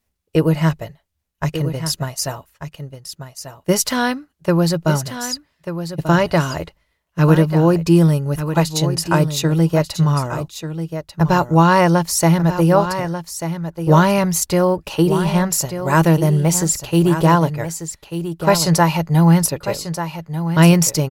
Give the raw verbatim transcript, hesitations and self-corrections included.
It would happen. I convinced myself. I convinced myself. This time, there was a bonus. This time, there was a bonus. If I died, I would avoid dealing with questions I'd surely get tomorrow about why I left Sam at the altar, why I'm still Katie Hansen rather than Missus Katie Gallagher, questions I had no answer to. My instinct